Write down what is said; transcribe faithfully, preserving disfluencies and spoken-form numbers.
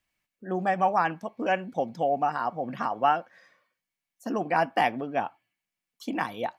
รู้ไหมเมื่อวานพเพื่อนผมโทรมาหาผมถามว่า "สรุปงานแต่งมึงอะที่ไหนอะ?"